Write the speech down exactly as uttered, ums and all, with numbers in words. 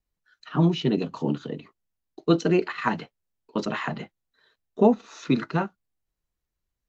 حموش نجار كون خيريو قطري حدا قطر حدا كوف فيلكا